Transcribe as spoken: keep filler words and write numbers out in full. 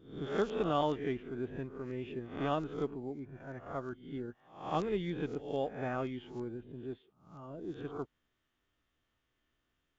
There's a knowledge base for this information beyond the scope of what we can kind of cover here. I'm going to use the default values for this and just, uh, it's just for